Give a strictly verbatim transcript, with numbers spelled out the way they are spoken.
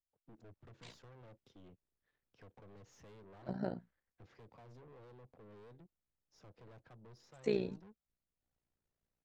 O professor, né, que, que eu comecei lá, Aham. eu fiquei quase um ano com ele, só que ele acabou Sim. saindo